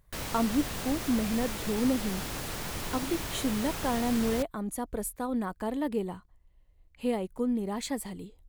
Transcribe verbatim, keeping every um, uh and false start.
आम्ही खूप मेहनत घेऊनही अगदी क्षुल्लक कारणांमुळे आमचा प्रस्ताव नाकारला गेला हे ऐकून निराशा झाली.